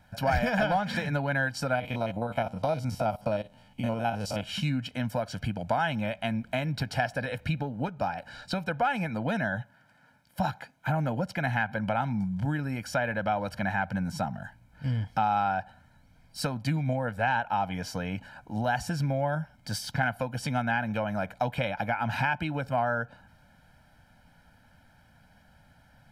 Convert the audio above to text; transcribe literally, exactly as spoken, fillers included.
That's why I, I launched it in the winter so that I could like work out the bugs and stuff. But you know, without this like huge influx of people buying it, and and to test it if people would buy it. So if they're buying it in the winter, fuck, I don't know what's going to happen, but I'm really excited about what's going to happen in the summer. Mm. Uh, so do more of that, obviously. Less is more, just kind of focusing on that and going like, okay, I got, I'm happy with our